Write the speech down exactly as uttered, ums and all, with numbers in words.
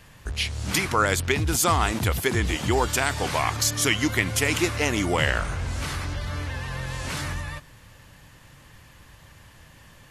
Deeper has been designed to fit into your tackle box so you can take it anywhere.